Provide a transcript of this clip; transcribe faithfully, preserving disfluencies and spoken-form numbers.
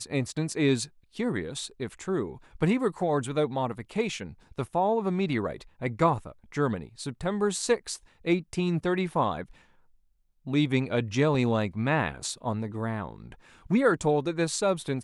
instance is curious, if true, but he records without modification the fall of a meteorite at Gotha, Germany, September sixth, eighteen thirty-five, leaving a jelly-like mass on the ground. We are told that this substance